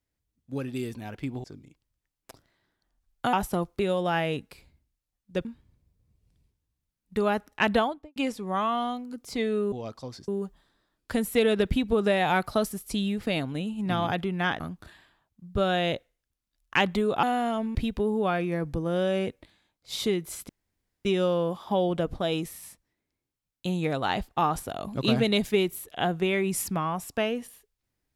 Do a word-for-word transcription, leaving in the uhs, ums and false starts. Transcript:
what it is now to people to me. I also feel like the do I I don't think it's wrong to, or closest. to consider the people that are closest to you family. No, mm-hmm. I do not. But I do um people who are your blood should still hold a place in your life also. Okay. Even if it's a very small space,